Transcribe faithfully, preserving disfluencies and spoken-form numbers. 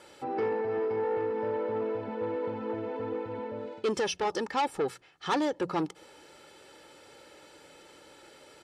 Intersport im Kaufhof. Halle bekommt